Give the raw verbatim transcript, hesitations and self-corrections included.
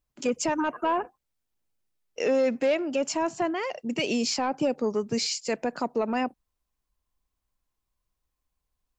Geçen hatta e, benim geçen sene bir de inşaat yapıldı. Dış cephe kaplama